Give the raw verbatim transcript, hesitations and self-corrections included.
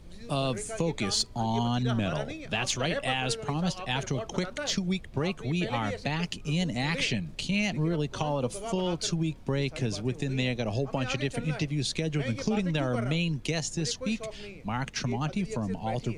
of Focus on Metal. That's right, as promised, after a quick two-week break, we are back in action. Can't really call it a full two-week break because within there, got a whole bunch of different interviews scheduled, including our main guest this week, Mark Tremonti from Alter